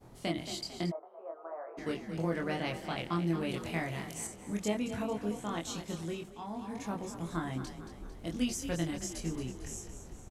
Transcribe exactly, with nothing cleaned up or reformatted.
finished and would board a red-eye flight on their way to paradise, where Debbie probably thought she could leave all her troubles behind, at least for the next two weeks.